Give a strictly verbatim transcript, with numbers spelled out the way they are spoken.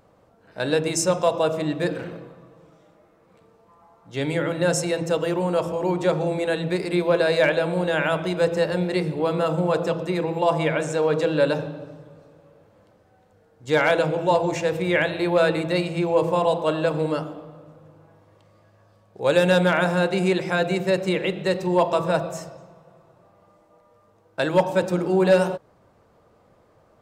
الذي سقط في البئر، جميع الناس ينتظرون خروجه من البئر ولا يعلمون عاقبة أمره وما هو تقدير الله عز وجل له. جعله الله شفيعا لوالديه وفرطا لهما. ولنا مع هذه الحادثة عدة وقفات. الوقفة الأولى: